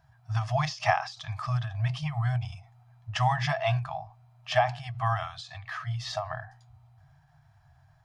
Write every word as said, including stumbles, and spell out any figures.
The voice cast included Mickey Rooney, Georgia Engel, Jackie Burroughs, and Cree Summer.